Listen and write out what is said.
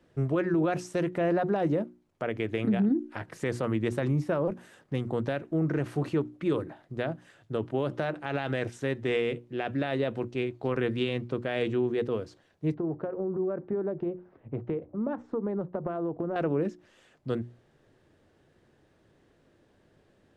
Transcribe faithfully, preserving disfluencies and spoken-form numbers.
un buen lugar cerca de la playa, para que tenga uh-huh. acceso a mi desalinizador, de encontrar un refugio piola, ¿ya? No puedo estar a la merced de la playa porque corre viento, cae lluvia, todo eso. Necesito buscar un lugar piola que esté más o menos tapado con árboles, donde